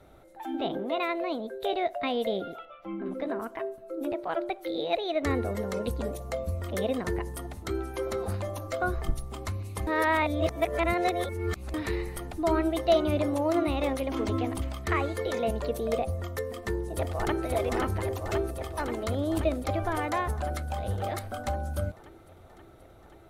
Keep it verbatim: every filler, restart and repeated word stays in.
ഇതെങ്ങനെയാണെന്ന് എനിക്കൊരു ഐഡിയ ഇല്ല. നമുക്ക് നോക്കാം. ഇതിൻ്റെ പുറത്ത് കയറിയിരുന്നാന്ന് തോന്നുന്നു ഓടിക്കുന്നത്. കയറി നോക്കാം. ബോൺവിറ്റ ഇനി ഒരു മൂന്ന് നേരമെങ്കിലും കുടിക്കണം. ഹൈറ്റ് ഇല്ല എനിക്ക് തീരെ. ഇതിൻ്റെ പുറത്ത് കയറി നോക്കാം. പുറത്ത് അമ്മേ ഇതെന്തൊരു പാടാ. അയ്യോ